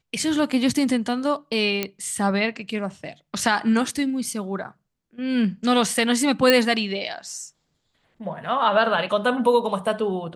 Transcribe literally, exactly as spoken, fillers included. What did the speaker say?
Eso es lo que yo estoy intentando eh, saber qué quiero hacer. O sea, no estoy muy segura. Mm, no lo sé, no sé si me puedes dar ideas. Bueno, a ver, Dani, contame un poco cómo está tu,